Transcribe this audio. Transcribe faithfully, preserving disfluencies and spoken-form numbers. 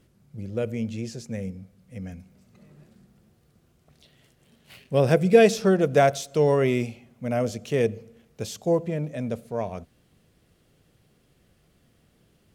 We love you in Jesus' name. Amen. Well, have you guys heard of that story when I was a kid? The scorpion and the frog.